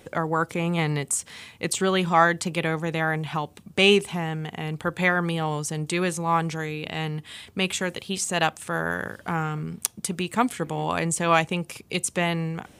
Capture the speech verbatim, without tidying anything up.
are working, and it's it's really hard to get over there and help bathe him and prepare meals and do his laundry and make sure that he's set up for um, to be comfortable. And so I think it's been